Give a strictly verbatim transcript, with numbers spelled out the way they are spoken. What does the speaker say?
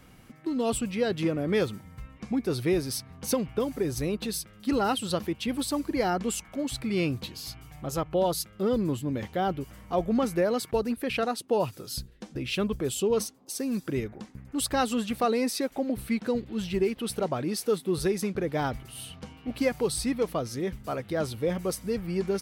do nosso dia a dia, não é mesmo? Muitas vezes são tão presentes que laços afetivos são criados com os clientes. Mas após anos no mercado, algumas delas podem fechar as portas, deixando pessoas sem emprego. Nos casos de falência, como ficam os direitos trabalhistas dos ex-empregados? O que é possível fazer para que as verbas devidas